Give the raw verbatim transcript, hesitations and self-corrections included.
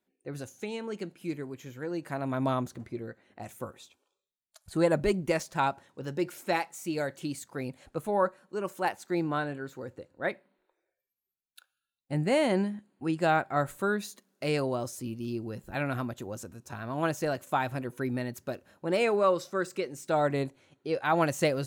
There was a family computer, which was really kind of my mom's computer at first. So we had a big desktop with a big fat C R T screen before little flat screen monitors were a thing, right? And then we got our first A O L C D with, I don't know how much it was at the time. I want to say like five hundred free minutes, but when A O L was first getting started, it, I want to say it was